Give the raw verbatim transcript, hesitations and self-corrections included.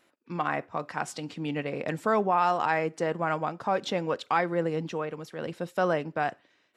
my podcasting community. And for a while I did one-on-one coaching, which I really enjoyed and was really fulfilling. But